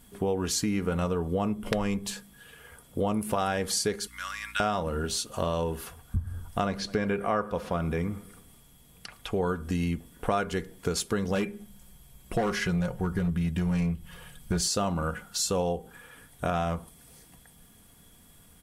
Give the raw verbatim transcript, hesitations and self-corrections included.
will receive another one point one five six million dollars of unexpended ARPA funding toward the project, the Spring Lake portion that we're going to be doing this summer. So uh,